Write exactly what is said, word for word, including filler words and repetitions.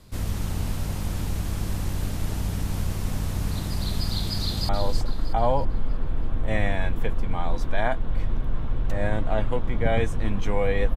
Miles out and fifty miles back, and I hope you guys enjoy